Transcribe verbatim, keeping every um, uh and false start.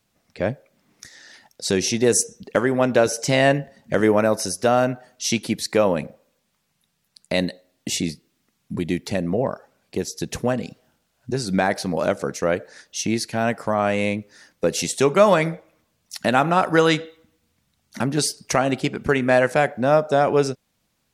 Okay. So she does, everyone does ten, everyone else is done. She keeps going. And she's, we do ten more, gets to twenty. This is maximal efforts, right? She's kind of crying, but she's still going. And I'm not really, I'm just trying to keep it pretty matter of fact. Nope, that was,